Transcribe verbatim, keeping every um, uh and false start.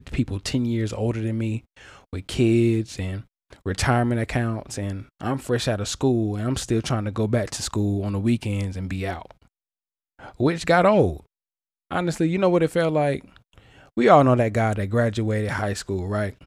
people ten years older than me with kids and retirement accounts, and I'm fresh out of school and I'm still trying to go back to school on the weekends and be out, which got old. Honestly, you know what it felt like? We all know that guy that graduated high school, right?